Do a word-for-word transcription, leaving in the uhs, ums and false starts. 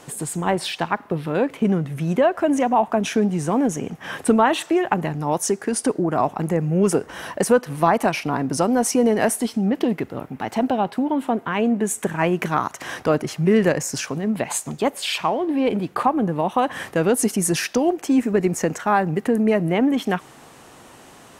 ist das meist stark bewölkt. Hin und wieder können Sie aber auch ganz schön die Sonne sehen. Zum Beispiel an der Nordseeküste oder auch an der Mosel. Es wird weiter schneien, besonders hier in den östlichen Mittelgebirgen, bei Temperaturen von ein bis drei Grad. Deutlich milder ist es schon im Westen. Und jetzt schauen wir in die kommende Woche. Da wird sich dieses Sturmtief über dem zentralen Mittelmeer nämlich nach